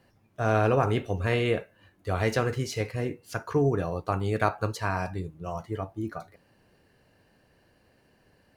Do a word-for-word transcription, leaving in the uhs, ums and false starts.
เอ่อระหว่างนี้ผมให้เดี๋ยวให้เจ้าหน้าที่เช็คให้สักครู่เดี๋ยวตอนนี้รับน้ำชาดื่มรอที่ล็อบบี้ก่อน